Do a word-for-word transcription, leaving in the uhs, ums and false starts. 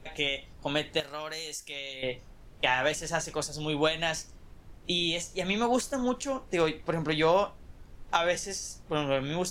que comete errores, que, que a veces hace cosas muy buenas. Y, es, y a mí me gusta mucho, digo, por ejemplo, yo a veces, por ejemplo, a mí me gusta